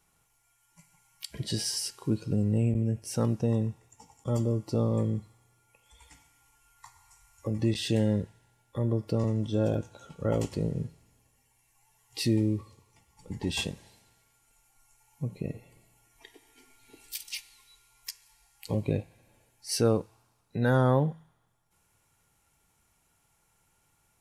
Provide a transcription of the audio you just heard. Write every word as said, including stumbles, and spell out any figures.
just quickly name it something Ableton Audition Ableton Jack Routing to Audition. Okay. Okay. So now